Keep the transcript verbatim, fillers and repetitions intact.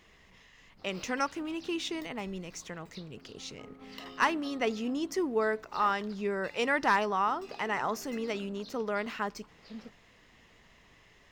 internal communication and I mean external communication. I mean that you need to work on your inner dialogue, and I also mean that you need to learn how to